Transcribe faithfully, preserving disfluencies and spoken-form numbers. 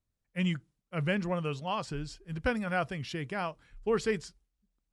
and you avenge one of those losses, and depending on how things shake out, Florida State's